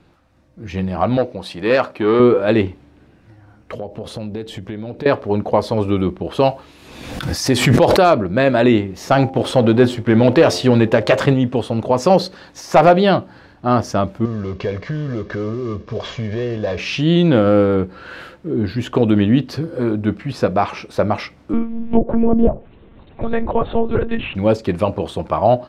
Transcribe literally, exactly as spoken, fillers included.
généralement considèrent que, allez, trois pour cent de dette supplémentaire pour une croissance de deux pour cent, c'est supportable. Même, allez, cinq pour cent de dette supplémentaire, si on est à quatre virgule cinq pour cent de croissance, ça va bien. Hein, c'est un peu le calcul que poursuivait la Chine euh, jusqu'en deux mille huit. Euh, depuis, ça marche, ça marche beaucoup moins bien. On a une croissance de la dette chinoise qui est de vingt pour cent par an.